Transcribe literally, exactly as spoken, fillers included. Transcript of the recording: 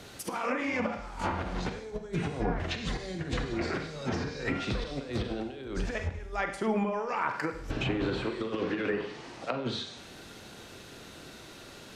Arriba! Stay away from her. She's dangerous. She plays in the nude. Take it like two maracas. She's a sweet little beauty. I was